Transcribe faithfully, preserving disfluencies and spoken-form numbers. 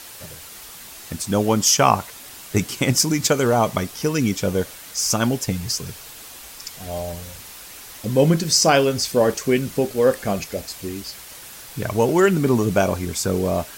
And to no one's shock, they cancel each other out by killing each other simultaneously. Oh. A moment of silence for our twin folkloric constructs, please. Yeah, well, we're in the middle of the battle here, so uh,